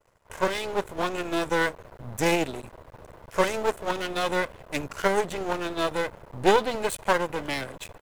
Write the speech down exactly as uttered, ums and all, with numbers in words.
praying with one another daily, praying with one another, encouraging one another, building this part of the marriage.